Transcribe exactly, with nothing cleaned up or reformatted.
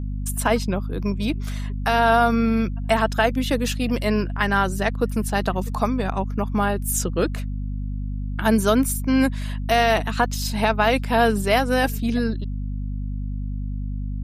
Zeichen noch irgendwie. Ähm, er hat drei Bücher geschrieben in einer sehr kurzen Zeit, darauf kommen wir auch nochmal zurück. Ansonsten äh, hat Herr Walker sehr, sehr viel